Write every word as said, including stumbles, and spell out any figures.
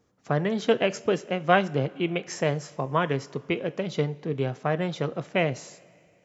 Financial experts advise that it makes sense for mothers to pay attention to their financial affairs.